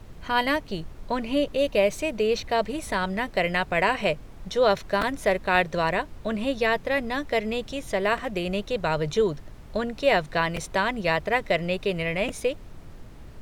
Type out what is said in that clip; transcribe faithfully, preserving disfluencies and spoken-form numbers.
हालांकि, उन्हें एक ऐसे देश का भी सामना करना पड़ा है, जो अफ़गान सरकार द्वारा उन्हें यात्रा न करने की सलाह देने के बावजूद, उनके अफ़गानिस्तान यात्रा करने के निर्णय से